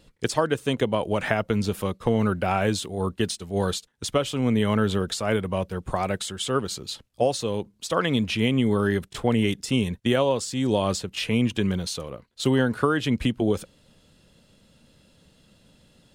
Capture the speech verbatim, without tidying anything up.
It's hard to think about what happens if a co-owner dies or gets divorced, especially when the owners are excited about their products or services. Also, starting in January of twenty eighteen, the L L C laws have changed in Minnesota. So we are encouraging people with